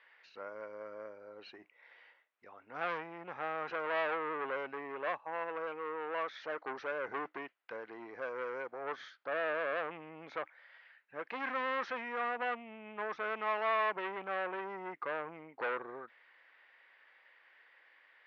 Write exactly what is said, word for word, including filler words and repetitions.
Ja näinhän se lauleli Lahdella, kun se hypitteli hevostansa. Ja kirosi ja vannosen alavina liikan kor.